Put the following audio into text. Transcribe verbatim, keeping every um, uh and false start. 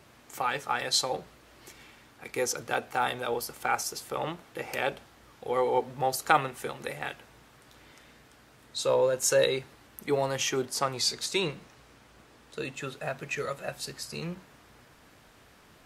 five I S O. I guess at that time that was the fastest film they had, or, or most common film they had. So let's say you want to shoot Sony sixteen, so you choose aperture of f sixteen,